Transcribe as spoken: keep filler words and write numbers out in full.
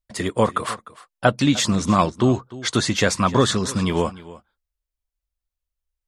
матери орков, отлично знал ту, что сейчас набросилась на него.